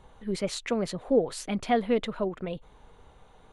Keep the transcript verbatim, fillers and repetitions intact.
who's as strong as a horse, and tell her to hold me.